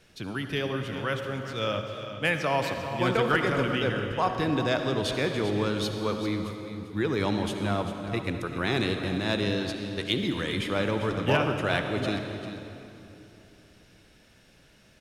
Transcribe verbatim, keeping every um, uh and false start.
and retailers and restaurants. Uh, man, it's awesome. You well, know, it's don't a great time to be here. Plopped into that little schedule was what we've really almost now taken for granted, and that is the Indy race right over at the Barber yeah. track, which is